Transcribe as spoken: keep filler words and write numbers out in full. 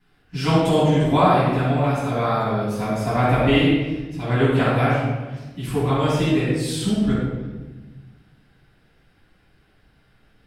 J'entends du droit, évidemment, là, ça va, ça, ça va taper, ça va aller au carnage. Il faut vraiment essayer d'être souple.